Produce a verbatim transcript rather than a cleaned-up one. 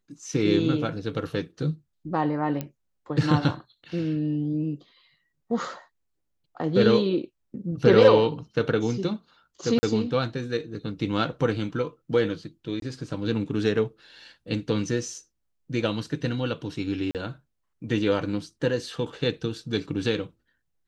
Sí, me Y parece perfecto. vale, vale, pues nada. Mm, uf, Pero, allí te veo. pero te Sí, pregunto, te sí, pregunto sí. antes de, de continuar, por ejemplo, bueno, si tú dices que estamos en un crucero, entonces digamos que tenemos la posibilidad de llevarnos tres objetos del crucero.